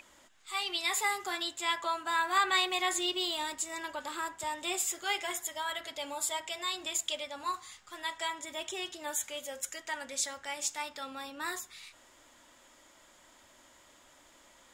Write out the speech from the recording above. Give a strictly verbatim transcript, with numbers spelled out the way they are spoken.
はい、皆さんこんにちは、こんばんは。マイメロ ジービーよんいちなな ことはっちゃんです。すごい画質が悪くて申し訳ないんですけれども、こんな感じでケーキのスクイーズを作ったので紹介したいと思います。